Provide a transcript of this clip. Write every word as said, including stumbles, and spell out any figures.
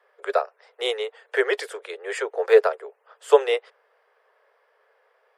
규당 니니 페미티zu기 뉴쇼 공패당요 솜니